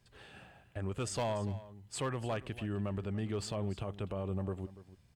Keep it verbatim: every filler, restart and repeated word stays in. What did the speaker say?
And with this song, sort of like if you remember the Migos song we talked about a number of weeks